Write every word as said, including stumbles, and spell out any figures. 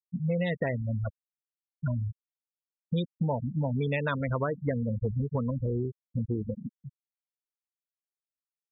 ไม่แน่ใจเหมือนกันครับนี่หมอหมอมีแนะนำไหมครับว่าอย่างอย่างผมที่ควรต้องใช้ทันที